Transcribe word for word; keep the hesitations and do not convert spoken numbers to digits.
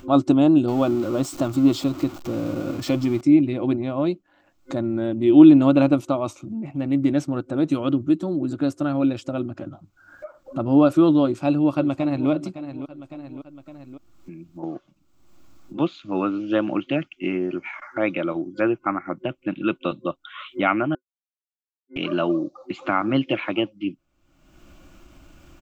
التمان اللي هو الرئيس التنفيذي لشركه شات جي بي تي اللي هي اوبن اي اي، كان بيقول ان هو ده الهدف بتاعه اصلا، ان احنا ندي ناس مرتبات يقعدوا في بيتهم والذكاء الاصطناعي هو اللي يشتغل مكانهم. طب هو في وظائف هل هو خد مكانها دلوقتي؟ هو بص هو زي ما قلت لك، الحاجة لو زادت عن حدها بتنقلب ضدها. يعني أنا لو استعملت الحاجات دي